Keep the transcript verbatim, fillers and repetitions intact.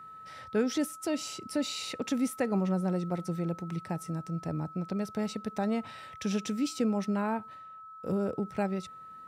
To już jest coś, coś oczywistego. Można znaleźć bardzo wiele publikacji na ten temat. Natomiast pojawia się pytanie, czy rzeczywiście można y, uprawiać